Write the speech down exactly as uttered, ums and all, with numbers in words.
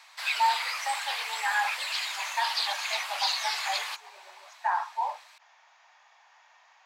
La presenza delle navi, nonostante l'aspetto abbastanza rigide dello scafo,